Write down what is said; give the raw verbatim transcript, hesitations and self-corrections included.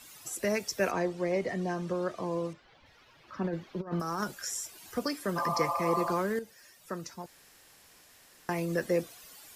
aspect, but I read a number of kind of remarks, probably from a decade ago, from Tom saying that there